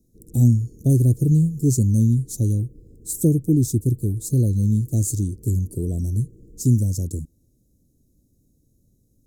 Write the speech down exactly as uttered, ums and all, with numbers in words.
आं बायग्राफोरनि गोजोननायनि सायाव स्ट'र पलिसिफोरखौ सोलायनायनि गाज्रि गोहोमखौ लानानै जिंगा जादों।